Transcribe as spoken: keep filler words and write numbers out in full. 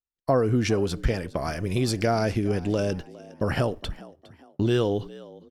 Araujo was a panic buy. I mean, he's a guy who had led or helped Lille